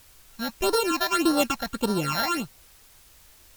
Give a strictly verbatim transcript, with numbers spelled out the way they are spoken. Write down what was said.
அப்பதான் மிதவண்டி ஓட்ட கத்துக்கிறியா?